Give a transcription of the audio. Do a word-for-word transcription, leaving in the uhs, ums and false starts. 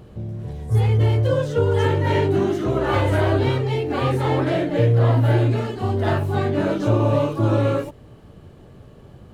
C'était toujours, c'était toujours la Saint-Lénique, mais on l'aimait quand même d'autres fois que d'autres.